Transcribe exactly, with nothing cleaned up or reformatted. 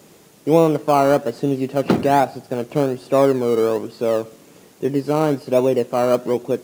You want them to fire up as soon as you touch the gas. It's going to turn the starter motor over, so they're designed so that way they fire up real quick.